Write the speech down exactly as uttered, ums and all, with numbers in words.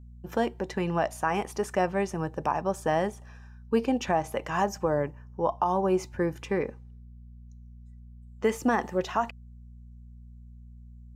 conflict between what science discovers and what the Bible says, we can trust that God's Word will always prove true. This month, we're talking